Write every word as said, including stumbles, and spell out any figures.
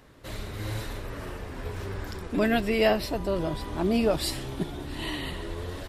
Buenos días a todos, amigos.